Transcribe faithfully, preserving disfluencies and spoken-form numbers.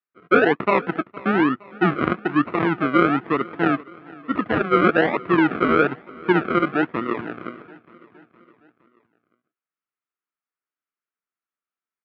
Or a competent team is actively trying to win and set a pace, it depends on the ball putting forward to the third base on the